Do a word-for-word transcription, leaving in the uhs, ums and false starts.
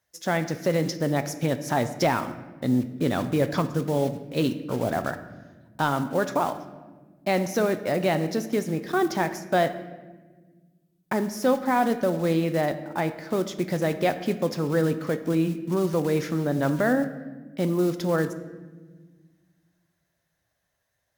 trying to fit into the next pant size down and, you know, be a comfortable eight or whatever, um, or twelve. And so, it, again, it just gives me context, but I'm so proud of the way that I coach because I get people to really quickly move away from the number and move towards